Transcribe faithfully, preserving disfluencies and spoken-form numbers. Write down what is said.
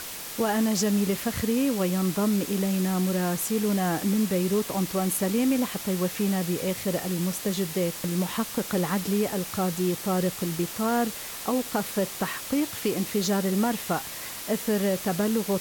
وأنا جميلة فخري، وينضم إلينا مراسلنا من بيروت أنطوان سلامي لحتى يوفينا بآخر المستجدات. المحقق العدلي القاضي طارق البطار أوقف التحقيق في انفجار المرفأ إثر تبلغ